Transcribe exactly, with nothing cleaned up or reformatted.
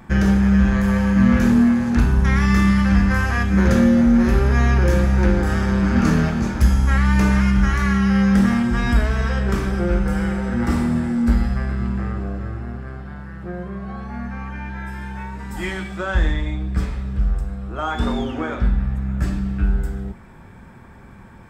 You think like a whip,